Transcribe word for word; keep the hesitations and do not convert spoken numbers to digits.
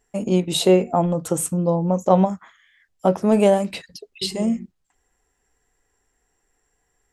İyi bir şey anlatasım da olmaz ama aklıma gelen kötü bir şey.